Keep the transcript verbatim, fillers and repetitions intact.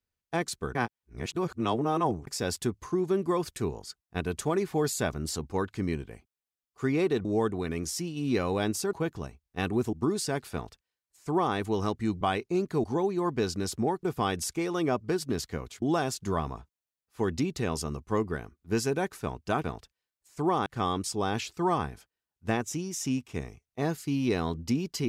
Expert access to proven growth tools and a twenty-four seven support community. Created award-winning C E O answer quickly, and with Bruce Eckfeldt, Thrive will help you by Inco grow your business more certified scaling up business coach, less drama. For details on the program, visit eckfeldt dot com, thrive dot com slash thrive. That's E C K F E L D T